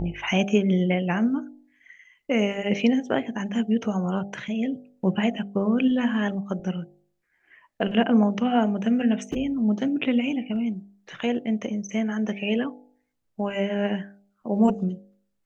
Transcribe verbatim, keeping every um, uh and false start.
يعني في حياتي العامة. آه، في ناس بقى كانت عندها بيوت وعمارات، تخيل، وبعدها كلها على المخدرات. لا، الموضوع مدمر نفسيا ومدمر للعيلة كمان. تخيل انت انسان عندك عيلة و... ومدمن.